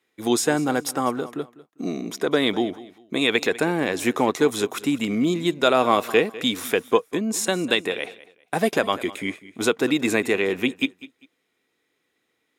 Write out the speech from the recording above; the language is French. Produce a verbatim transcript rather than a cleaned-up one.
Vos scènes dans la petite enveloppe, là, hum, c'était bien beau. Mais avec le temps, à ce vieux compte-là vous a coûté des milliers de dollars en frais, puis vous ne faites pas une scène d'intérêt. Avec la banque Q, vous obtenez des intérêts élevés et